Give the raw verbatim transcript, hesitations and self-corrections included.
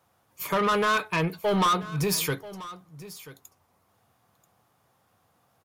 Fermanagh and Omagh District.